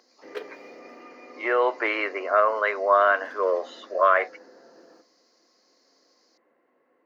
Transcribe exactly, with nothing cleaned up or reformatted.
You'll be the only one who'll swipe